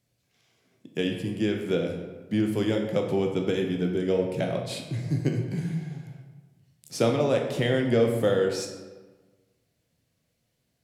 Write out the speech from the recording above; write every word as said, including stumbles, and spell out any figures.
Yeah, you can give the beautiful young couple with the baby the big old couch. So I'm going to let Karen go first.